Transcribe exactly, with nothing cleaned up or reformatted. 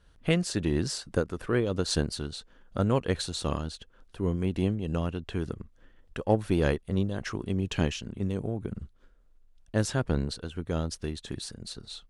Hence it is that the three other senses are not exercised through a medium united to them, to obviate any natural immutation in their organ, as happens as regards these two senses.